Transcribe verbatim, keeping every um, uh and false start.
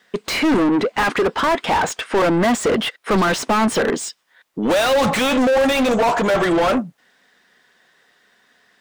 tuned after the podcast for a message from our sponsors. Well, good morning and welcome everyone.